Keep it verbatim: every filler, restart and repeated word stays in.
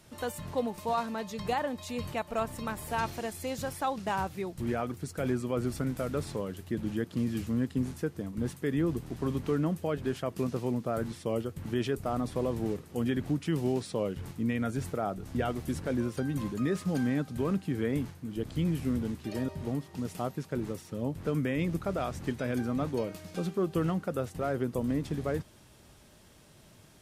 como forma de garantir que a próxima safra seja saudável. O IAGRO fiscaliza o vazio sanitário da soja, que é do dia quinze de junho a quinze de setembro. Nesse período, o produtor não pode deixar a planta voluntária de soja vegetar na sua lavoura, onde ele cultivou soja, e nem nas estradas. O IAGRO fiscaliza essa medida. Nesse momento, do ano que vem, no dia quinze de junho do ano que vem, vamos começar a fiscalização também do cadastro que ele está realizando agora. Então, se o produtor não cadastrar, eventualmente ele vai